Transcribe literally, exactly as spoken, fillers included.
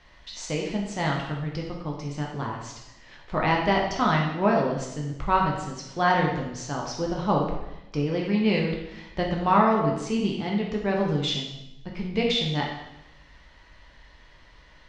safe and sound from her difficulties at last; for at that time royalists in the provinces flattered themselves with a hope, daily renewed, that the morrow would see the end of the Revolution, a conviction that